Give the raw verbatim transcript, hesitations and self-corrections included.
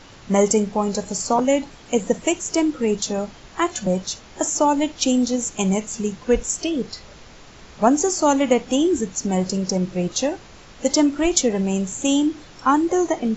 Melting point of a solid is the fixed temperature at which a solid changes in its liquid state. Once a solid attains its melting temperature, the temperature remains same until the